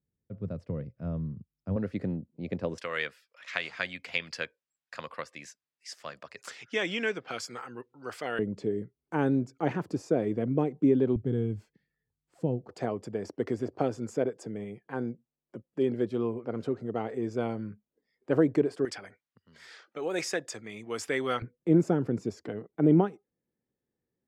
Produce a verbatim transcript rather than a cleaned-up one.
with that story. Um, I wonder if you can you can tell the story of how you, how you came to come across these these five buckets. Yeah, you know the person that I'm re- referring to, and I have to say there might be a little bit of folk tale to this because this person said it to me, and the, the individual that I'm talking about is um, they're very good at storytelling. Mm-hmm. But what they said to me was they were in San Francisco, and they might